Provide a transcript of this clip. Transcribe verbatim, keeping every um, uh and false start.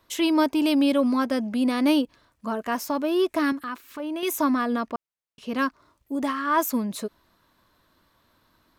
श्रीमतीले मेरो मद्दत बिना नै घरका सबै काम आफै नै सम्हाल्न परेको देखेर उदास हुन्छु।